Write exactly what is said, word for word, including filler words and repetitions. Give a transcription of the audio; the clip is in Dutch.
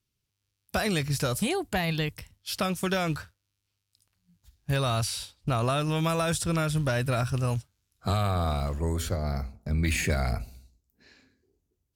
Pijnlijk is dat. Heel pijnlijk. Stank voor dank. Helaas. Nou, laten we maar luisteren naar zijn bijdrage dan. Ah, Rosa en Misha.